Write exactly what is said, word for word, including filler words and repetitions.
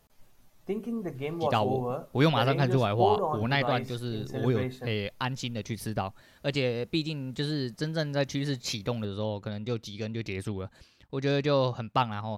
提到我，我用马上看出来的话，我那一段就是我有诶、欸、安心的去吃到，而且毕竟就是真正在趋势启动的时候，可能就几根就结束了，我觉得就很棒啦吼。